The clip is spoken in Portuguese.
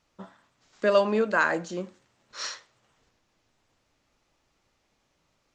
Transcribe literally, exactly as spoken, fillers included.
pela humildade.